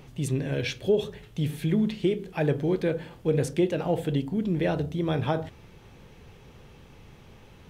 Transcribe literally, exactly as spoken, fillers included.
diesen äh, Spruch, die Flut hebt alle Boote, und das gilt dann auch für die guten Werte, die man hat.